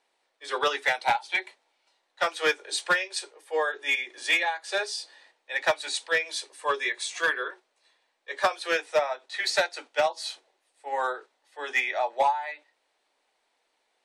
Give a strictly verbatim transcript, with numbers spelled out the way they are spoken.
These are really fantastic. Comes with springs for the Z-axis, and it comes with springs for the extruder. It comes with uh, two sets of belts for, for the uh, Y